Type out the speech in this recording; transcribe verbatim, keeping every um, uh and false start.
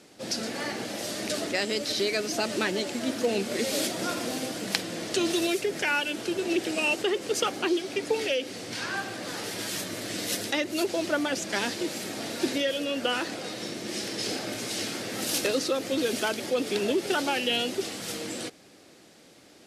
Que a gente chega, não sabe mais nem o que, que compre. Tudo muito caro, tudo muito alto, a gente não sabe mais nem o que comer. A gente não compra mais carne, o dinheiro não dá. Eu sou aposentada e continuo trabalhando.